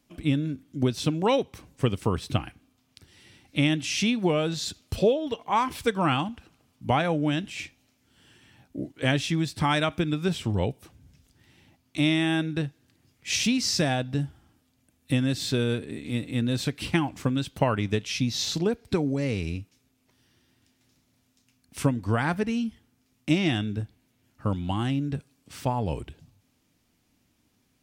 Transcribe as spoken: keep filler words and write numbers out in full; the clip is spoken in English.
in with some rope for the first time. And she was pulled off the ground by a winch as she was tied up into this rope. And she said in this uh, in, in this account from this party that she slipped away from gravity and her mind followed.